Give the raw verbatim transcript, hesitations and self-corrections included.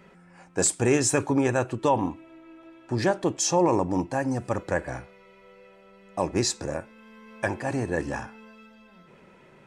Després d'acomiadar tothom, pujà tot sol a la muntanya per pregar. Al vespre encara era allà.